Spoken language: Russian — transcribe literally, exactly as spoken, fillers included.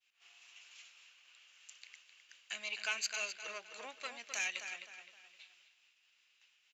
американская рок группа металлика.